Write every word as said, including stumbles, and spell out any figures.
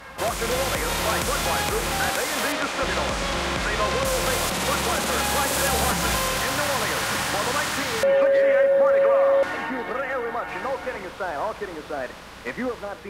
Procter and Gamble by Budweiser and A and B Distributors. See the world-famous Budweiser Clydesdale horses in New Orleans for the nineteen sixty-eight Mardi Gras. Thank you very much. And no kidding aside, all kidding aside, if you have not seen